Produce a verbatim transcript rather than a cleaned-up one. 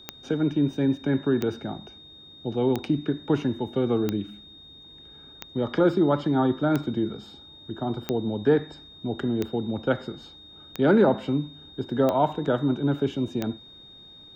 seventeen cents temporary discount, although we'll keep pushing for further relief. We are closely watching how he plans to do this. We can't afford more debt, nor can we afford more taxes. The only option is to go after government inefficiency and